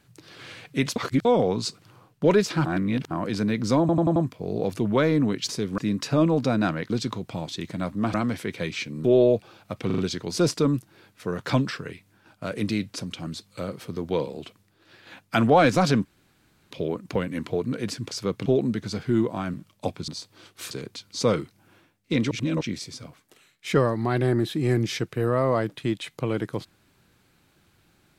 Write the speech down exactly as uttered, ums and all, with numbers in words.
It's because what is happening now is an example of the way in which the internal dynamic political party can have ramifications for a political system, for a country, uh, indeed sometimes uh, for the world. And why is that important? Point important? It's important because of who I'm opposite to. So, Ian, do you introduce yourself? Sure. My name is Ian Shapiro. I teach political